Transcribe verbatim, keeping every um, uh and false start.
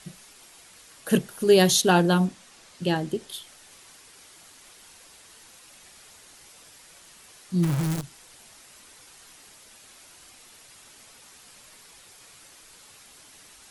kırklı yaşlardan geldik. Hı hı.